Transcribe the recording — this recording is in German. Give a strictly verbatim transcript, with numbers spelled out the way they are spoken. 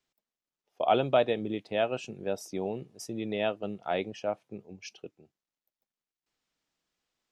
Vor allem bei der militärischen Version sind die näheren Eigenschaften umstritten.